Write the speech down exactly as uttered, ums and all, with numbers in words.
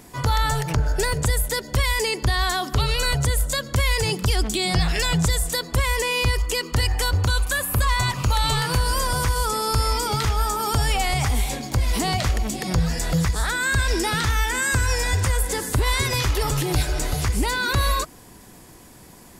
Walk, not just a penny doll. I'm not just a penny you get. I'm not just a penny you can pick up off the sidewalk. Ooh, yeah. Hey, I'm not, I'm not just a penny you can. No.